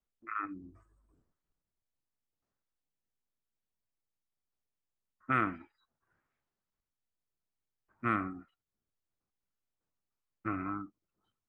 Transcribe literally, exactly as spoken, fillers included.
อืมอืมอืมอืม